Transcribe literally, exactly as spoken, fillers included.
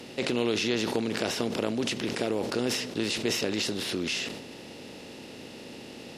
Tecnologias de comunicação para multiplicar o alcance dos especialistas do SUS.